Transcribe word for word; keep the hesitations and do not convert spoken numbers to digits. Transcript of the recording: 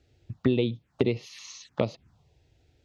Play tres.